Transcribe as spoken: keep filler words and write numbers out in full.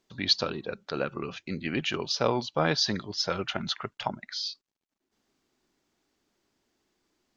to be studied at the level of individual cells by single-cell transcriptomics.